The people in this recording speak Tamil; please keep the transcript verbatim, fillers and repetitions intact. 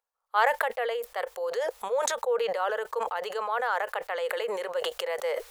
அறக்கட்டளை தற்போது மூன்று கோடி டாலருக்கும் அதிகமான அறக்கட்டளைகளை நிர்வகிக்கிறது.